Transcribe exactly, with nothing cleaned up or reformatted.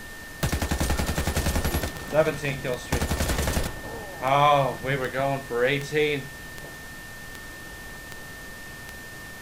seventeen kill streak. Oh, we were going for eighteen.